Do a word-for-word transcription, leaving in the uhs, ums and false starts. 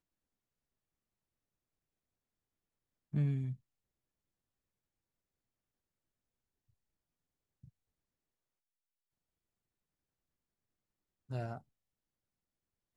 Ừ. Dạ.